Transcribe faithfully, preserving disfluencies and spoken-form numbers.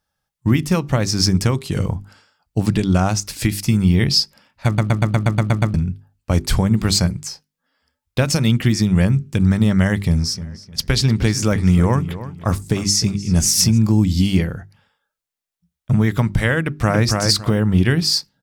Retail prices in Tokyo over the last fifteen years have been by twenty percent. That's an increase in rent that many Americans, especially in places like New York, are facing in a single year. And we compare the price to square meters,